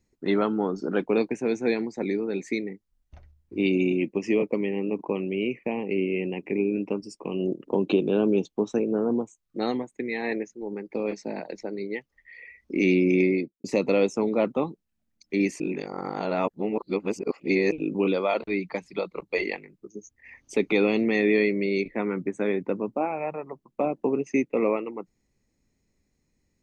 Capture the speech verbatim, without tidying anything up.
Íbamos, recuerdo que esa vez habíamos salido del cine y pues iba caminando con mi hija y en aquel entonces con, con quien era mi esposa y nada más, nada más tenía en ese momento esa, esa niña y se atravesó un gato y se le a la y el bulevar y casi lo atropellan. Entonces se quedó en medio y mi hija me empieza a gritar, papá, agárralo, papá, pobrecito, lo van a matar.